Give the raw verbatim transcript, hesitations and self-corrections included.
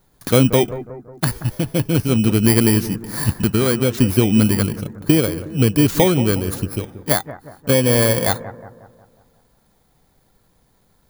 Skrev en bog, som du kan ligge og læse i. Det behøver ikke være fiktion, man ligger og læser. Det er rigtigt, men det er fordelen ved at læse fiktion. Ja, men øh, ja.